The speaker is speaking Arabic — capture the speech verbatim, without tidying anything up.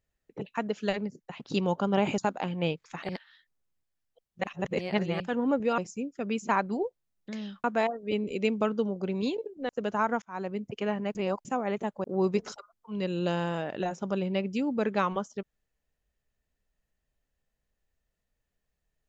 الحد في لجنة التحكيم، وكان رايح يسابقة هناك، فاحنا ده حالات يا إجهاض يعني، الله. فالمهم بيقعوا كويسين فبيساعدوه امم بقى بين ايدين برضو مجرمين. ناس بتعرف على بنت كده هناك هي كويسة وعيلتها كويسة، وبيتخلصوا من ال- العصابة اللي هناك دي، وبرجع مصر